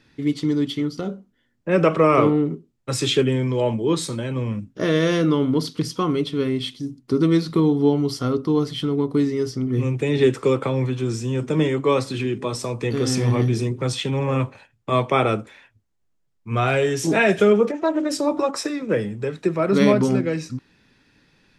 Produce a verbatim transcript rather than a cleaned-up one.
vinte minutinhos, sabe? É, dá pra Então, assistir ali no almoço, né? Num... é, no almoço principalmente, velho. Acho que toda vez que eu vou almoçar, eu tô assistindo alguma coisinha assim, velho. Não tem jeito de colocar um videozinho. Eu também, eu gosto de passar um tempo assim, um É, hobbyzinho, com assistindo uma, uma parada. Mas, pô, é, então eu vou tentar ver se eu coloco isso aí, velho. Deve ter vários é mods bom. legais.